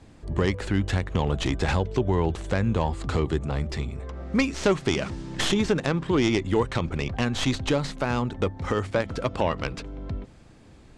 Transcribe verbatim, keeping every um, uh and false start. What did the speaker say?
Breakthrough technology to help the world fend off COVID nineteen. Meet Sophia. She's an employee at your company and she's just found the perfect apartment.